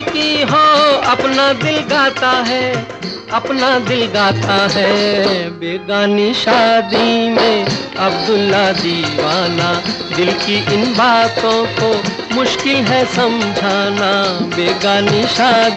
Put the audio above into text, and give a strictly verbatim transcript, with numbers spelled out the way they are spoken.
की हो अपना दिल गाता है, अपना दिल गाता है। बेगानी शादी में अब्दुल्ला दीवाना, दिल की इन बातों को मुश्किल है समझाना। बेगानी शादी